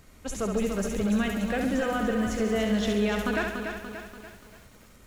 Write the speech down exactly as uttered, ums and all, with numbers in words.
будет воспринимать не как безалаберность хозяина жилья, а как